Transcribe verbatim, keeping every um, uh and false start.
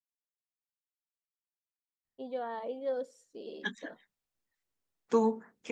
Y yo, ay, Diosito. Tú,